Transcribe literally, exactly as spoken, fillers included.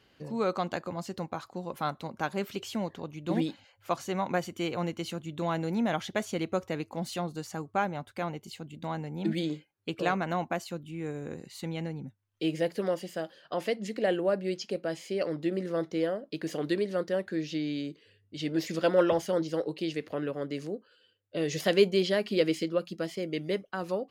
Du coup, euh, quand tu as commencé ton parcours, enfin ta réflexion autour du don, oui. forcément, bah, c'était, on était sur du don anonyme. Alors, je ne sais pas si à l'époque, tu avais conscience de ça ou pas, mais en tout cas, on était sur du don anonyme. Oui. Et que là, ouais. maintenant, on passe sur du euh, semi-anonyme. Exactement, c'est ça. En fait, vu que la loi bioéthique est passée en deux mille vingt et un et que c'est en deux mille vingt et un que j'ai, je me suis vraiment lancée en disant « Ok, je vais prendre le rendez-vous », euh, je savais déjà qu'il y avait ces lois qui passaient, mais même avant,